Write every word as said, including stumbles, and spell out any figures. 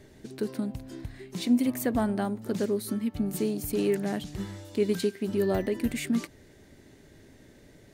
tutun. Şimdilikse benden bu kadar olsun. Hepinize iyi seyirler. Gelecek videolarda görüşmek üzere.